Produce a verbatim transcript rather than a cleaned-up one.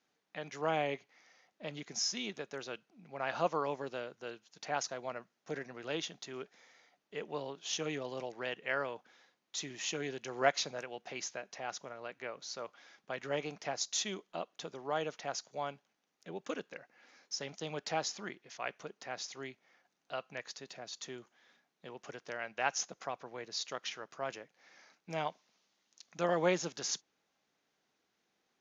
and drag, and you can see that there's a, when I hover over the, the, the task I want to put it in relation to, it will show you a little red arrow to show you the direction that it will paste that task when I let go. So by dragging task two up to the right of task one, it will put it there. Same thing with task three. If I put task three up next to task two, it will put it there, and that's the proper way to structure a project. Now, there are ways of displaying